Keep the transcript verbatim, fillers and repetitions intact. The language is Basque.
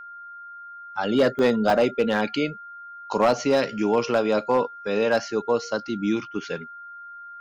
Aliatuen garaipenarekin, Kroazia Jugoslaviako federazioko zati bihurtu zen.